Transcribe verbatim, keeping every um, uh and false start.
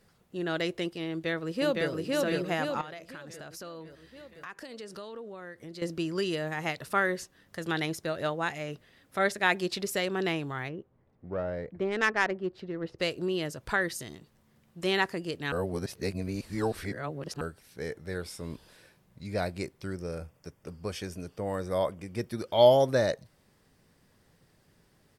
You know, they thinking Beverly Hillbillies, Beverly Hill, so you have Hill, all that kind of stuff. So I couldn't just go to work and just be Leah. I had to first, because my name's spelled L Y A, first I got to get you to say my name right. Right. Then I got to get you to respect me as a person. Then I could get now. Girl with a dignity. Girl with a There's some, you got to get through the, the, the bushes and the thorns, all get through all that.